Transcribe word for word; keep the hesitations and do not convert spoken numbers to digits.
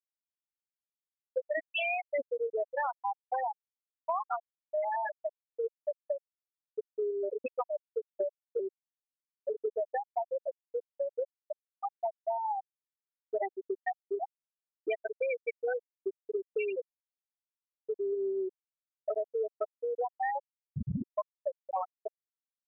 Entonces, ¿qué preferiría trabajar para o aunque como el que se trata de gratificación? Y aparte de eso, disfrute y ahora sí, por la